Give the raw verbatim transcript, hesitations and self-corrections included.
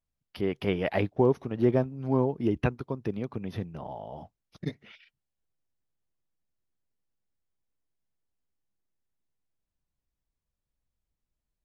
que, que hay juegos que uno llega nuevo y hay tanto contenido que uno dice, no.